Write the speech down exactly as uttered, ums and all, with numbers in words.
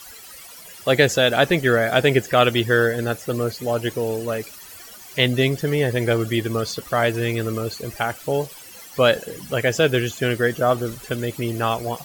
like I said, I think you're right. I think it's got to be her, and that's the most logical like ending to me. I think that would be the most surprising and the most impactful. But like I said, they're just doing a great job to, to make me not want